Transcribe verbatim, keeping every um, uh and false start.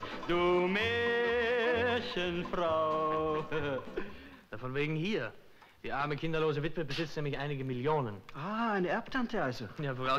Du Märchenfrau. Von wegen hier. Die arme kinderlose Witwe besitzt nämlich einige Millionen. Ah, eine Erbtante also. Ja,